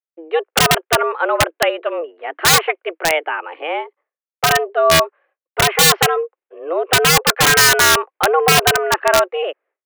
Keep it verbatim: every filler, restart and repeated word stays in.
व्युत्प्रवर्तनम् अनुवर्तयितुं यथाशक्ति प्रयतामहे, परन्तु प्रशासनं नूतनोपकरणानाम् अनुमोदनं न करोति।